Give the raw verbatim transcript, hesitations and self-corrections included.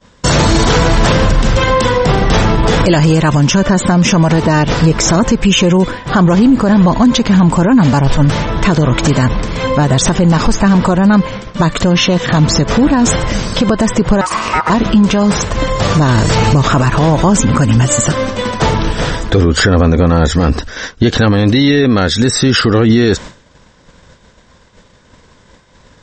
الهی روانشاد هستم. شما را در یک ساعت پیش رو همراهی می کنم با آنچه که همکارانم براتون تدارک دیدن و در صفحه نخست همکارانم بکتاش خمسپور است که با دستی پر از خبر اینجاست و با خبرها آغاز می کنیم. عزیزان درود شنوندگان ارجمند. یک نماینده مجلس شورای